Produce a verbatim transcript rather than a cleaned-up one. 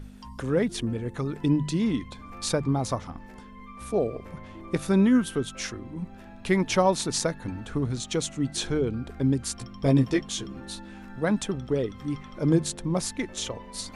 "Great miracle indeed," said Mazarin. "For, if the news was true, King Charles the Second, who has just returned amidst benedictions, went away amidst musket shots